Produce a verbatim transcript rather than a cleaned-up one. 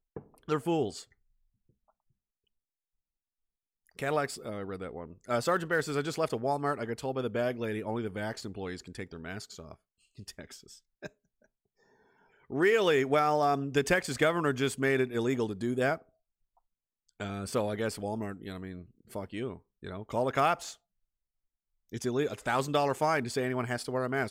They're fools. Cadillacs, uh, I read that one. Uh, Sergeant Bear says, I just left a Walmart. I got told by the bag lady only the vaxxed employees can take their masks off in Texas. Really? Well, um, the Texas governor just made it illegal to do that. Uh, so I guess Walmart, you know, I mean, fuck you. You know, call the cops. It's illegal. A one thousand dollar fine to say anyone has to wear a mask.